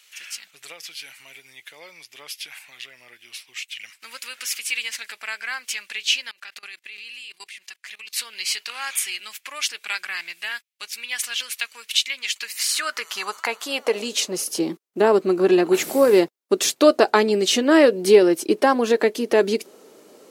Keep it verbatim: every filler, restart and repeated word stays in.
Здравствуйте, Марина Николаевна. Здравствуйте, уважаемые радиослушатели. Ну вот вы посвятили несколько программ тем причинам, которые привели, в общем-то, к революционной ситуации. Но в прошлой программе, да, вот у меня сложилось такое впечатление, что все-таки вот какие-то личности, да, вот мы говорили о Гучкове, вот что-то они начинают делать, и там уже какие-то объективные